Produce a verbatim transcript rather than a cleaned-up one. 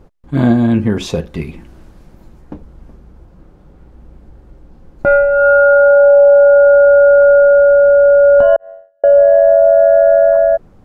And here's set D.